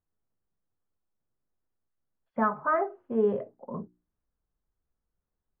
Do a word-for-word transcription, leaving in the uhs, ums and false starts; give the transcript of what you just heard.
小欢喜，我